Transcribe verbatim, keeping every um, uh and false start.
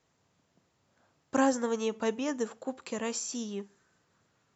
празднование победы в кубке россии